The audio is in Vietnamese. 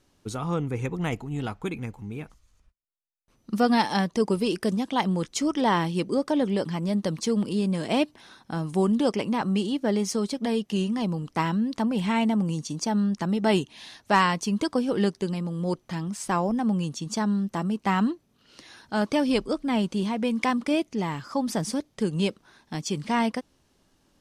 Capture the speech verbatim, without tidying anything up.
rõ hơn về hiệp ước này cũng như là quyết định này của Mỹ ạ. Vâng ạ, thưa quý vị, cần nhắc lại một chút là Hiệp ước các lực lượng hạt nhân tầm trung I N F à, vốn được lãnh đạo Mỹ và Liên Xô trước đây ký ngày tám tháng mười hai năm một nghìn chín trăm tám mươi bảy và chính thức có hiệu lực từ ngày một tháng sáu năm một nghìn chín trăm tám mươi tám. À, theo hiệp ước này thì hai bên cam kết là không sản xuất, thử nghiệm, à, triển khai các